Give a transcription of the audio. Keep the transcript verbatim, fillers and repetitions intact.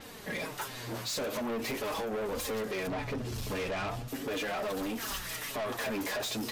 area. So if I'm going to take a whole roll of TheraBand, I could lay it out, measure out the length, or cutting custom